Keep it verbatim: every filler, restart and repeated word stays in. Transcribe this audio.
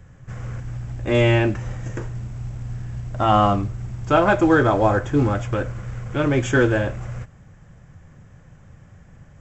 and um, so I don't have to worry about water too much, but I'm going to make sure that